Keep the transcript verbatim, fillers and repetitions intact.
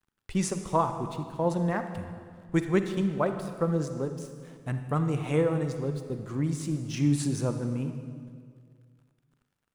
piece of cloth which he calls a napkin, with which he wipes from his lips and from the hair on his lips the greasy juices of the meat.